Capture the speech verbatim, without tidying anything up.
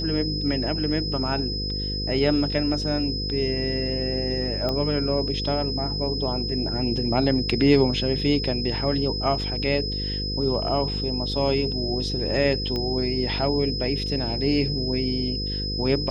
قبل ما يب- من قبل ما يبقى معلم. ايام ما كان مثلا ب... الراجل اللي هو بيشتغل معاه برضه عند ال- عند المعلم الكبير ومش عارف ايه، كان بيحاول يوقعه في حاجات ويوقعه في مصايب وسرقات، ويحاول بقى يفتن عليه وي... ويبقى